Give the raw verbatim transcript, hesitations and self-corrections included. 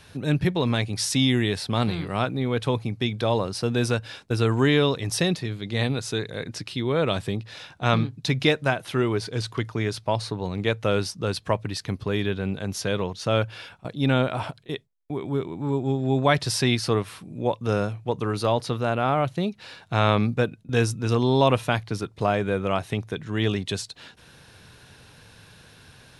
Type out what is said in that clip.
And people are making serious money, mm. right? And we're talking big dollars. So there's a there's a real incentive, again, it's a it's a key word, I think, um, mm. to get that through as, as quickly as possible and get those those properties completed and, and settled. So, uh, you know, uh, it, we, we, we'll, we'll wait to see sort of what the what the results of that are, I think. Um, but there's there's a lot of factors at play there that I think that really just